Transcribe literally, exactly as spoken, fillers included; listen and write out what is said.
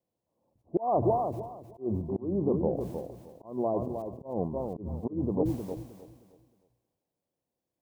Plus, Plus is breathable, unlike foam. It's breathable.